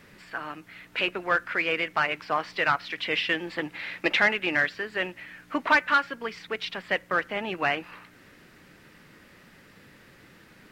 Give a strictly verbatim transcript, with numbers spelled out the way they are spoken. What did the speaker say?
Um, paperwork created by exhausted obstetricians and maternity nurses, and who quite possibly switched us at birth anyway.